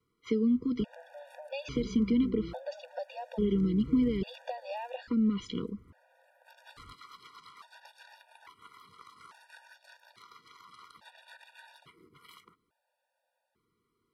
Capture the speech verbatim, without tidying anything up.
Según Cutie, Neisser sintió una profunda simpatía por el humanismo idealista de Abraham Maslow.